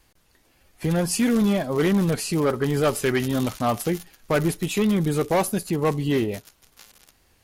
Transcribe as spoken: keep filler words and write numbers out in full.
Финансирование Временных сил Организации Объединенных Наций по обеспечению безопасности в Абьее.